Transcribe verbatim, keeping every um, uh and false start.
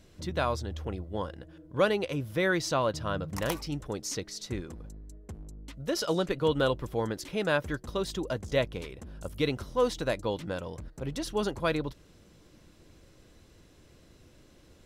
two thousand twenty-one, running a very solid time of nineteen point six two. This Olympic gold medal performance came after close to a decade of getting close to that gold medal, but it just wasn't quite able to